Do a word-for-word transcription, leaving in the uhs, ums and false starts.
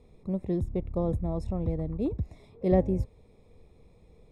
Frills పెట్టుకోవాల్సిన అవసరం లేదండి. ఇలా తీసు